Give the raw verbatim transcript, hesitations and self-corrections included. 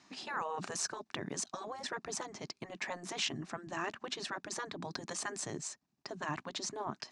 The hero of the sculptor is always represented in a transition from that which is representable to the senses to that which is not.